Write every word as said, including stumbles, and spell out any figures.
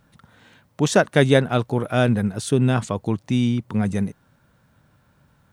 Pusat Kajian Al-Quran dan As-Sunnah, Fakulti Pengajian